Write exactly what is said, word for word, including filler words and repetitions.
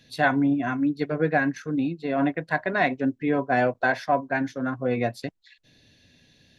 আচ্ছা, আমি আমি যেভাবে গান শুনি, যে অনেকের থাকে না একজন প্রিয় গায়ক, তার সব গান শোনা হয়ে গেছে।